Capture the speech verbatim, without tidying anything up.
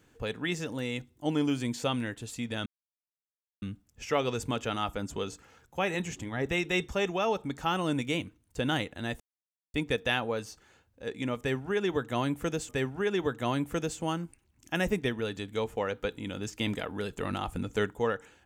played recently. Only losing Sumner to see them struggle this much on offense was quite interesting, right? They they played well with McConnell in the game tonight, and I th- think that that was, uh, you know, if they really were going for this, they really were going for this one, and I think they really did go for it, but, you know, this game got really thrown off in the third quarter.